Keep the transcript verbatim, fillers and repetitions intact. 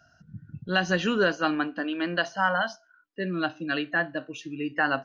Les ajudes del manteniment de sales tenen la finalitat de possibilitar la